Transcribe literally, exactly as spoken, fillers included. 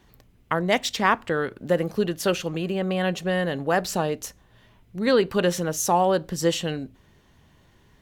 Our next chapter that included social media management and websites really put us in a solid position.